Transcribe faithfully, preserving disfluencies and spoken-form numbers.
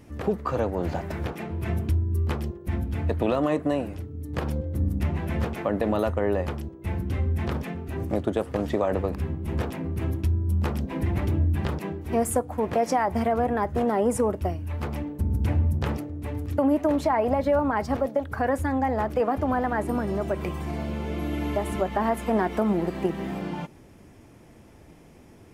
खूप खरं बोलतात, हे तुला माहित नाहीये, पण ते मला कळलंय. मी तुझ्या फोनची वाट बघेन. हे असं खोट्याच्या आधारावर नाती नाही जोडताय. तुम्ही तुमच्या आईला जेव्हा माझ्याबद्दल खरं सांगाल ना, तेव्हा तुम्हाला माझं म्हणणं पटेल. त्या स्वतःच हे नातं मोडतील.